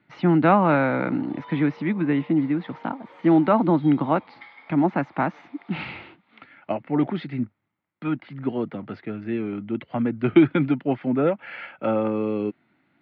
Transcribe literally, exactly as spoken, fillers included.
Si on dort, euh, parce que j'ai aussi vu que vous avez fait une vidéo sur ça, si on dort dans une grotte, comment ça se passe? Alors pour le coup, c'était une petite grotte, hein, parce qu'elle faisait deux trois mètres de, de profondeur. Euh,